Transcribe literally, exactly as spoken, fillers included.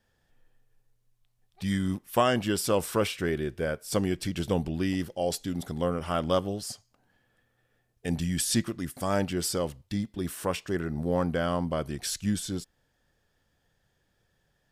Do you find yourself frustrated that some of your teachers don't believe all students can learn at high levels? And do you secretly find yourself deeply frustrated and worn down by the excuses